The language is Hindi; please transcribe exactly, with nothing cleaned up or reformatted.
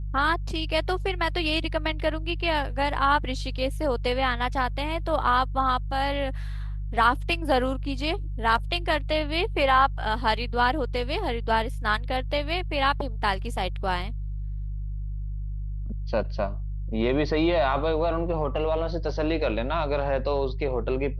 हाँ ठीक है, तो फिर मैं तो यही रिकमेंड करूंगी कि अगर आप ऋषिकेश से होते हुए आना चाहते हैं तो आप वहां पर राफ्टिंग जरूर कीजिए। राफ्टिंग करते हुए फिर आप अ, हरिद्वार होते हुए, हरिद्वार स्नान करते हुए फिर आप हिमताल की साइड को आए। अच्छा अच्छा, ये भी सही है। आप एक बार उनके होटल वालों से तसल्ली कर लेना, अगर है तो उसके होटल की